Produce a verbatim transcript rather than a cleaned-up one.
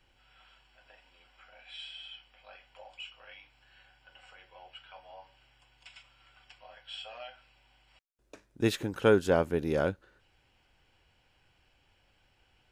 and then you press play bottom screen and the three bulbs come on like so. This concludes our video.